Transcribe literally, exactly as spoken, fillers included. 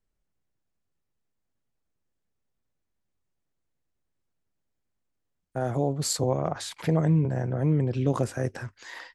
آه، هو بص، هو عشان في نوعين نوعين من اللغة ساعتها.